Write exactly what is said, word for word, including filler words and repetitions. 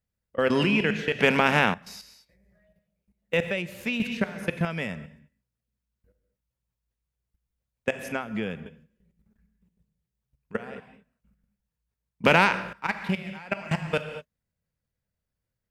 or leadership in my house. If a thief tries to come in, that's not good, right? But I, I can't, I don't have a